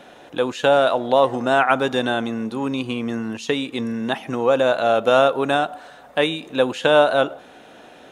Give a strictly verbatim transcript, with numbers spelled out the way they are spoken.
لو شاء الله ما عبدنا من دونه من شيء نحن ولا آباؤنا، أي لو شاء